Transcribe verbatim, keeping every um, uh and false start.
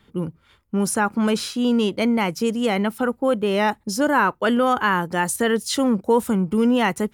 Musa kuma shi ne ɗan Najeriya na farko da ya zura ƙwallo a gasar cin kofin duniya ta